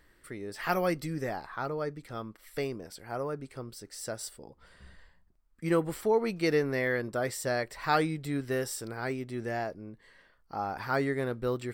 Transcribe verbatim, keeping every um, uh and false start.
for you is, how do I do that? How do I become famous, or how do I become successful? You know, before we get in there and dissect how you do this and how you do that and uh, how you're going to build your